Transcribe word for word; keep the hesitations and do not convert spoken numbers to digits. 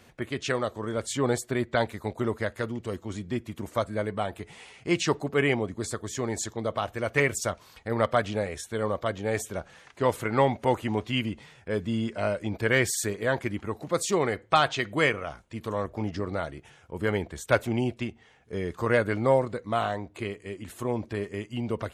perché c'è una correlazione stretta anche con quello che è accaduto ai cosiddetti truffati dalle banche, e ci occuperemo di questa questione in seconda parte. La terza è una pagina estera, una pagina estera che offre non pochi motivi eh, di eh, interesse e anche di preoccupazione. Pace e guerra, titolano alcuni giornali, ovviamente Stati Uniti, Eh, Corea del Nord, ma anche eh, il fronte eh, Indo-Pakistano.